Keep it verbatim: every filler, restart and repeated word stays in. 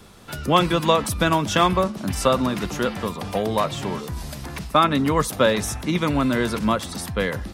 One good luck spin on Chumba, and suddenly the trip feels a whole lot shorter. Finding your space, even when there isn't much to spare.